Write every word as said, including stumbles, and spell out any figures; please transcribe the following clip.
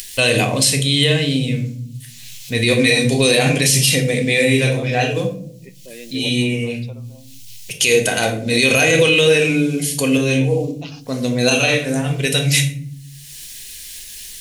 la de la once aquí ya y me dio, me dio un poco de hambre, así que me, me iba a ir a comer algo. Está bien, y es que ta, me dio rabia con lo del con lo del wow. Cuando me da rabia me da hambre también.